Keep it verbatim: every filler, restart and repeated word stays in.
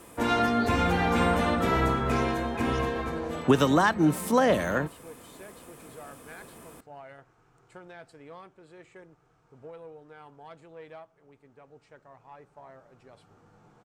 With a Latin flair, six, which is our maximum fire, turn that to the on position. The boiler will now modulate up, and we can double check our high fire adjustment.